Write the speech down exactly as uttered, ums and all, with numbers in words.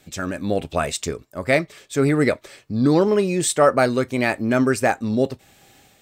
term it multiplies to. Okay, so here we go. Normally you start by looking at numbers that multiply